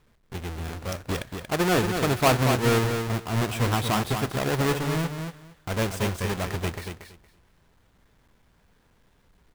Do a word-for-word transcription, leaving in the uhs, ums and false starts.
But yeah, yeah. I don't know, the twenty-five minute rule, I'm not sure how scientific that was originally. I don't think they did like a big